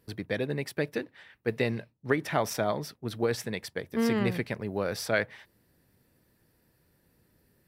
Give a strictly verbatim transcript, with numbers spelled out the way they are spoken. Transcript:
be better than expected, but then retail sales was worse than expected, mm. significantly worse. So